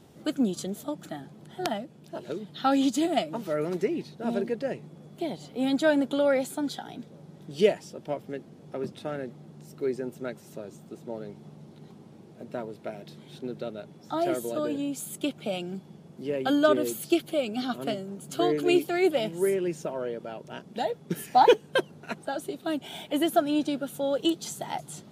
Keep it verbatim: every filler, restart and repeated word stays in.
with Newton Faulkner. Hello. Hello. How are you doing? I'm very well indeed. No, I've had a good day. Good. Are you enjoying the glorious sunshine? Yes, apart from it, I was trying to squeeze in some exercise this morning, and that was bad. Shouldn't have done that. It's a I terrible saw idea. you skipping. Yeah, you A lot did. of skipping happened. I'm Talk really, me through this. Really sorry about that. No, it's fine. It's absolutely fine. Is this something you do before each set?